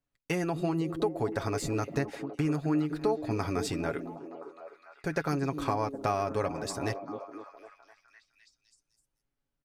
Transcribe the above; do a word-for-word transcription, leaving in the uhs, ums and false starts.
A の方に行くとこういった話になって B の方に行くとこんな話になるといった感じの変わったドラマでしたね。